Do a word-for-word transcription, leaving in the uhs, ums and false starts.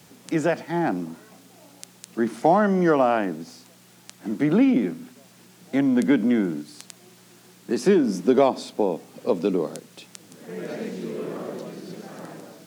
is at hand. Reform your lives and believe in the good news. This is the gospel of the Lord.